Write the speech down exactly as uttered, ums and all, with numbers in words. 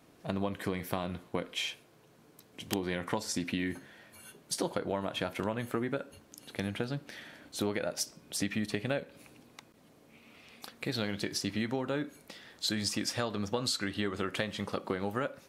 and the one cooling fan which just blows air across the C P U. Still quite warm actually after running for a wee bit. It's kind of interesting. So we'll get that C P U taken out. Okay, so I'm going to take the C P U board out. So you can see it's held in with one screw here with a retention clip going over it.